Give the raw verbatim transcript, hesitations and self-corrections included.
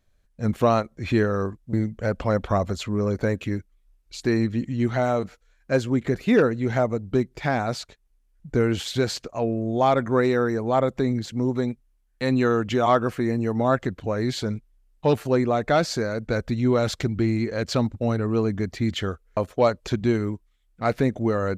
in front here, we at Plant Profits, really thank you, Steve. You have, as we could hear, you have a big task. There's just a lot of gray area, a lot of things moving in your geography, in your marketplace. And hopefully, like I said, that the U S can be at some point a really good teacher of what to do. I think we're a